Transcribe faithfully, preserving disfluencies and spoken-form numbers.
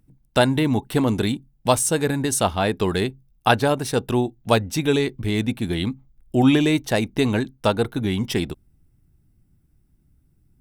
തന്റെ മുഖ്യമന്ത്രി വസ്സകരന്റെ സഹായത്തോടെ അജാതശത്രു വജ്ജികളെ ഭേദിക്കുകയും ഉള്ളിലെ ചൈത്യങ്ങൾ തകർക്കുകയും ചെയ്തു.